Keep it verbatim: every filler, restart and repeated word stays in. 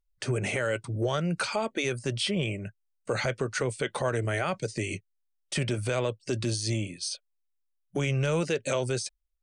to inherit one copy of the gene for hypertrophic cardiomyopathy to develop the disease. We know that Elvis